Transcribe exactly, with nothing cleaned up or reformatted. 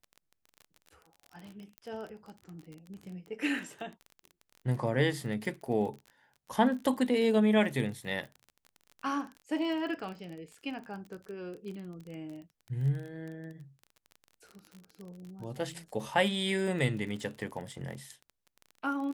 そうあれめっちゃ良かったんで見てみてください。なんかあれですね、結構監督で映画見られてるんですね。あ、それあるかもしれないです。好きな監督いるので。うーん。そうそうそう、見ます私結構見ます。俳優面で見ちゃってるかもしれないです。あ、本